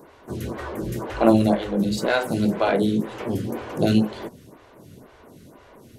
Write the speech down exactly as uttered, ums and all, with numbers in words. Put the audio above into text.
Orang-orang Indonesia sangat baik dan